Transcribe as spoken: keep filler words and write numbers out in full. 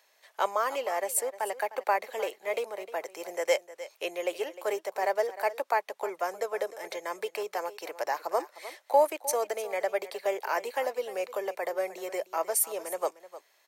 அம்மாநில அரசு பல கட்டுப்பாடுகளை நடைமுறைப்படுத்தியிருந்தது. இந்நிலையில் குறித்த பரவல் கட்டுப்பாட்டுக்குள் வந்துவிடும் என்ற நம்பிக்கை தமக்கு இருப்பதாகவும் கோவிட் சோதனை நடவடிக்கைகள் அதிக அளவில் மேற்கொள்ளப்பட வேண்டியது அவசியம் எனவும்